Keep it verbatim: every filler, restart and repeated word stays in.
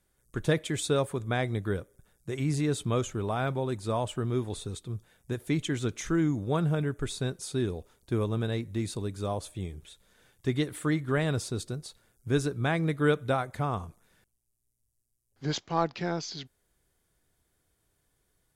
Protect yourself with MagnaGrip, the easiest, most reliable exhaust removal system that features a true one hundred percent seal to eliminate diesel exhaust fumes. To get free grant assistance, visit magna grip dot com. This podcast is